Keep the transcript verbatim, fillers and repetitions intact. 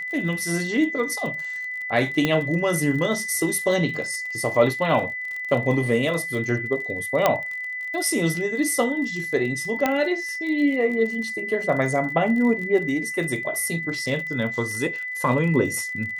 ele não precisa de tradução. Aí tem algumas irmãs que são hispânicas, que só falam espanhol. Então, quando vêm, elas precisam de ajuda com o espanhol. Então, assim, os líderes são de diferentes lugares e aí a gente tem que ajudar. Mas a maioria deles, quer dizer, quase cem por cento, né, eu posso dizer, falam inglês.